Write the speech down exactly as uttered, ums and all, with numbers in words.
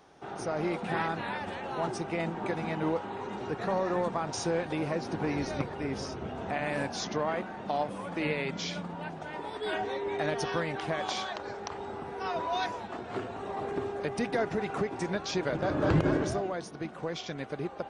Zahir Khan, once again, getting into it. The corridor of uncertainty has to be, isn't it, this? And it's straight off the edge. And that's a brilliant catch. It did go pretty quick, didn't it, Shiva? That, that, that was always the big question. If it hit the